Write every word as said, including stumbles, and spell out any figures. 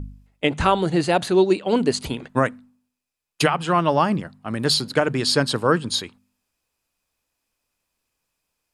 And Tomlin has absolutely owned this team. Right. Jobs are on the line here. I mean, this has got to be a sense of urgency.